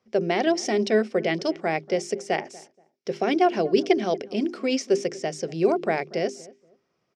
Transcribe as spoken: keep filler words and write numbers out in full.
the Meadow Center for Dental Practice Success. To find out how we can help increase the success of your practice,